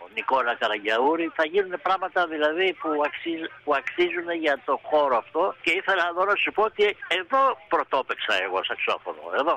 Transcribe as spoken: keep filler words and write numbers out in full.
ο Νικόλα Καραγκιαούρη. Θα γίνουν πράγματα δηλαδή που, αξίζ, που αξίζουν για το χώρο αυτό. Και ήθελα εδώ να σου πω ότι εδώ πρωτόπαιξα εγώ σαξόφωνο. Εδώ.